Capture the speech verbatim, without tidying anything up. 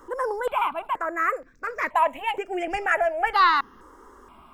ทำไมมึงไม่แดกไปตั้งแต่ตอนนั้นตั้งแต่ตอนเที่ยงที่กูยังไม่มาเลยมึงไม่แดก